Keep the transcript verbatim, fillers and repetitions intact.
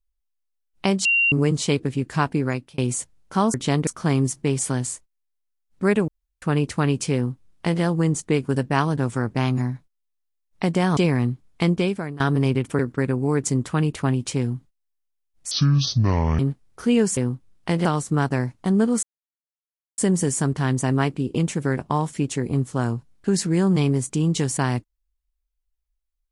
Ed Sheeran wins Shape of You copyright case, calls gender claims baseless. Brit Award twenty twenty-two, Adele wins big with a ballad over a banger. Adele, Sheeran, and Dave are nominated for Brit Awards in twenty twenty-two. Sue's nine. Cleo Sue, Adele's mother, and Little Sims as Sometimes I Might Be Introvert all feature Inflow, whose real name is Dean Josiah